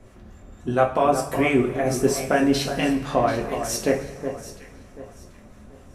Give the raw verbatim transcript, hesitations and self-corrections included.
La Paz grew as the Spanish Empire extended.